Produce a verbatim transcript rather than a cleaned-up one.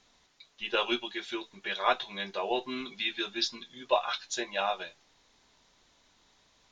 Die darüber geführten Beratungen dauerten, wie wir wissen, über achtzehn Jahre.